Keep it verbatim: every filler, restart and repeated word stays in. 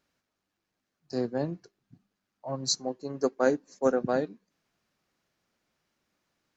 They went on smoking the pipe for a while.